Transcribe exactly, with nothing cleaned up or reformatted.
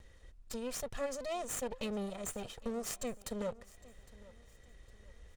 "Do you suppose it is?" said Emmy, as they all stooped to look.